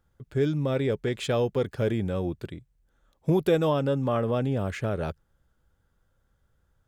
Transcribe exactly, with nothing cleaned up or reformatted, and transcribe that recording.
Film મારી અપેક્ષાઓ પર ખરી ન ઉતરી. હું તેનો આનંદ માણવાની આશા રાખ